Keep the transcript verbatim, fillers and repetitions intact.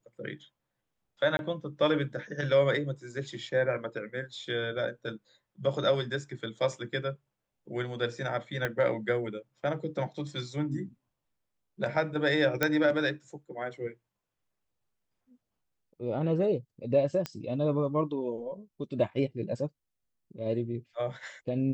تقرير. فانا كنت الطالب الدحيح اللي هو ايه، ما تنزلش الشارع، ما تعملش، لا انت ال- باخد اول ديسك في الفصل كده، والمدرسين عارفينك بقى والجو ده. فانا كنت محطوط في الزون دي لحد بقى ايه اعدادي، بقى بدأت تفك معايا شويه. انا زيك، ده اساسي. انا ب- برضو كنت دحيح للاسف. يعني بي- اه. كان